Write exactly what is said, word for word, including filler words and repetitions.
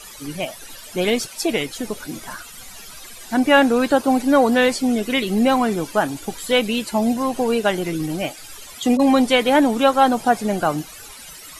위해 내일 십칠일 출국합니다. 한편 로이터 통신은 오늘 십육일 익명을 요구한 복수의 미 정부 고위 관리를 인용해 중국 문제에 대한 우려가 높아지는 가운데